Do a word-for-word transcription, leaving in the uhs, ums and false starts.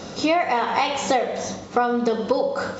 Here are excerpts from the book.